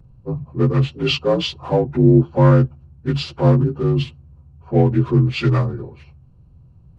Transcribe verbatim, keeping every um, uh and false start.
let us discuss how to find its parameters for different scenarios.